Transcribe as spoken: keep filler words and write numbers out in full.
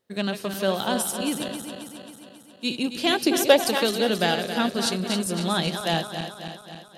you're going to fulfill us either. You, you can't expect to feel good about accomplishing things in life that